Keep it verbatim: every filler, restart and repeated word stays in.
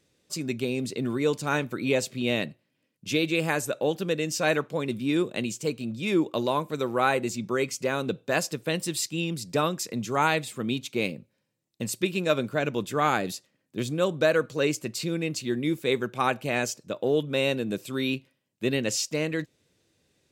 the games in real time for E S P N. J J has the ultimate insider point of view, and he's taking you along for the ride as he breaks down the best defensive schemes, dunks, and drives from each game. And speaking of incredible drives, there's no better place to tune into your new favorite podcast, The Old Man and the Three, than in a standard